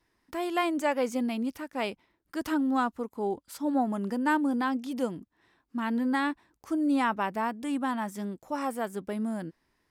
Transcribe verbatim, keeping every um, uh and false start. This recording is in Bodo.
नाथाय लाइन जागायजेन्नायनि थाखाय गोथां मुवाफोरखौ समाव मोनगोन ना मोना गिदों, मानोना खुननि आबादा दै बानाजों खहा जाजोब्बायमोन।